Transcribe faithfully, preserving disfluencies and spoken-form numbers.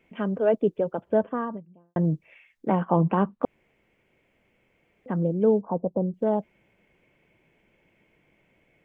ทำธุรกิจเกี่ยวกับเสื้อผ้าเหมือนกันแต่ของตั๊กก็สำเร็จรูปค่ะจะเป็นเสื้อ